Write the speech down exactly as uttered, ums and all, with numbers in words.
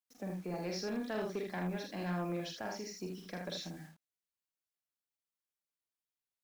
existenciales suelen producir cambios en la homeostasis psíquica personal.